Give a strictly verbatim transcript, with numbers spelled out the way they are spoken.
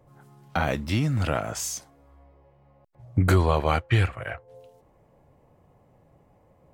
Один раз. Глава первая.